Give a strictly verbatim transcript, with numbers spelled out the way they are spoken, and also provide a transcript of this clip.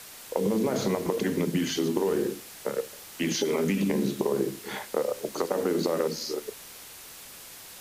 Однозначно нам потрібно більше зброї, більше новітньої зброї. Україна зараз